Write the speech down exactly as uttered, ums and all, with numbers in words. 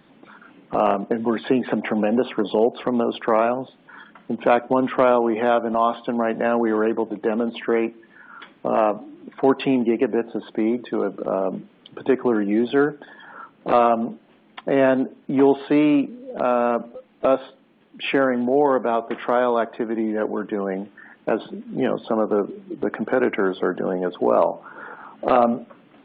Um, and we're seeing some tremendous results from those trials. In fact, one trial we have in Austin right now, we were able to demonstrate uh, fourteen gigabits of speed to a um, particular user. Um, and you'll see uh, us sharing more about the trial activity that we're doing, as you know, some of the, the competitors are doing as well. Um,